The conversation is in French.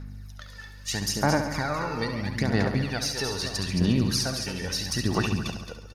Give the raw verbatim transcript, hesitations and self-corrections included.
Jensen a une carrière universitaire aux États-Unis au sein de l'université de Washington.